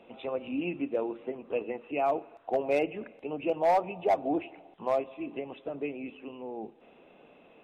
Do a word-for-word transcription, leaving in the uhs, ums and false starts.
a gente chama de híbrida ou semipresencial, com médio, e no dia nove de agosto nós fizemos também isso no